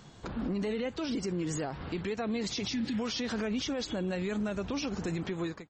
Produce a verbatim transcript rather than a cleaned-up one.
Не доверять тоже детям нельзя. И при этом, чем ты больше их ограничиваешь, наверное, это тоже как-то не приводит к...